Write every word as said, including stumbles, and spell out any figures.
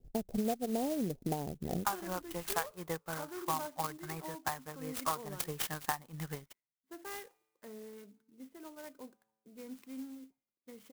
I can never marry Miss Mildred. Other objects are either borrowed from or donated by various organizations and individuals. Bu sefer e, lisel olarak o gençliğin